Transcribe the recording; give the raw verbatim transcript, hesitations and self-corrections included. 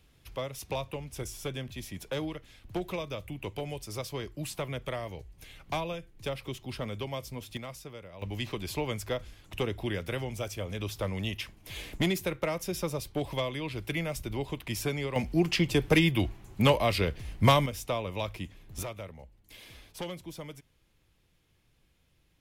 s platom cez sedemtisíc eur pokladá túto pomoc za svoje ústavné právo. Ale ťažko skúšané domácnosti na severe alebo východe Slovenska, ktoré kúria drevom, zatiaľ nedostanú nič. Minister práce sa zas pochválil, že trináste dôchodky seniorom určite prídu. No a že máme stále vlaky zadarmo. Slovensku sa medzi